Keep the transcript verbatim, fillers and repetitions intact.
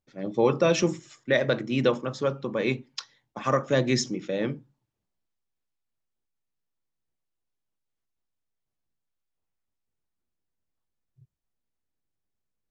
فاهم؟ فقلت اشوف لعبه جديده وفي نفس الوقت تبقى ايه، بحرك فيها جسمي، فاهم؟